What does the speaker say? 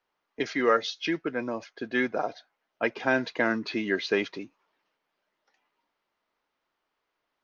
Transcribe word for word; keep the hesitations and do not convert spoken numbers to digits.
If you are stupid enough to do that, I can't guarantee your safety.